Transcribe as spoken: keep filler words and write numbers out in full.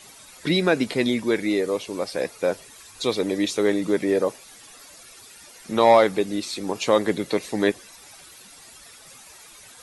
prima di Ken il Guerriero sulla sette. Non so se hai mai visto Ken il Guerriero. No, è bellissimo, c'ho anche tutto il fumetto.